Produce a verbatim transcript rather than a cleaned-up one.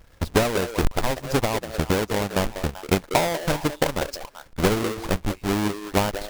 Spell it with thousands of albums available on Bandcamp in all kinds of formats, waves, M P threes, flaps,